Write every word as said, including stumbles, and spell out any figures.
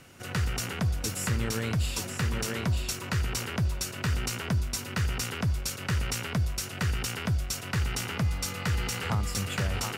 It's in your reach, it's in your reach. Concentrate.